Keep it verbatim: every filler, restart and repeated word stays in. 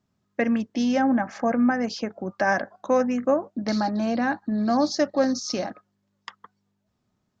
permitía una forma de ejecutar código de manera no secuencial.